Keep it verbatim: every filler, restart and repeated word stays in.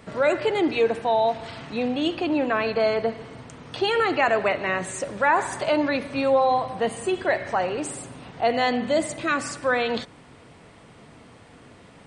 Broken and beautiful, unique and united, Can I Get a Witness, Rest and Refuel, The Secret Place, and then this past spring,